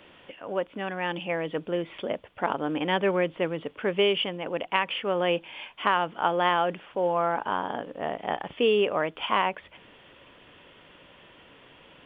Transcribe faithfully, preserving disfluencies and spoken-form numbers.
what's known around here as a blue slip problem. In other words, there was a provision that would actually have allowed for uh, a, a fee or a tax